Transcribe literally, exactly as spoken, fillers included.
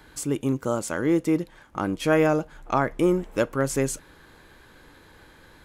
incarcerated, on trial, or in the process